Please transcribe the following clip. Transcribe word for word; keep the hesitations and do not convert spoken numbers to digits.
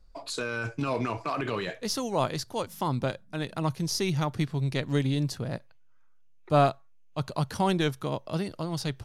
Uh, no, no, not had a go yet. It's all right. It's quite fun, but and it, and I can see how people can get really into it. But I, I kind of got. I think I don't want to say